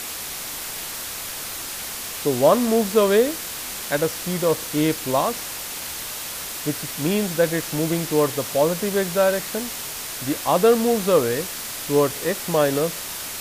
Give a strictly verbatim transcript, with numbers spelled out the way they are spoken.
So, one moves away at a speed of a plus, which means that it is moving towards the positive x direction. The other moves away towards x minus,